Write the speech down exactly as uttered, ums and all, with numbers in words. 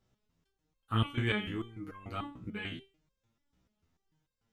un rue Alioune Blandin, Baye